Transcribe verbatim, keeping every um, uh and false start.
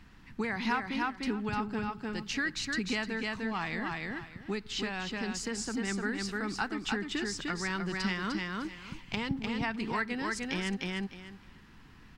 We are happy, we are happy to, welcome to welcome the Church, the Church Together, Together Choir, choir which, which uh, consists of members, members from other from churches, churches around, around the town. The town. And we and have the organist, organist and, and, and